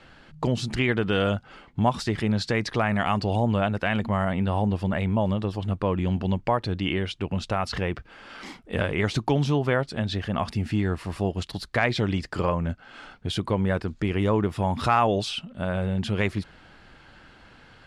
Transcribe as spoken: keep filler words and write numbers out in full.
concentreerde de macht zich in een steeds kleiner aantal handen en uiteindelijk maar in de handen van één man. Hè. Dat was Napoleon Bonaparte, die eerst door een staatsgreep uh, eerste consul werd en zich in achttien vier vervolgens tot keizer liet kronen. Dus zo kwam je uit een periode van chaos, uh, zo'n revolutie.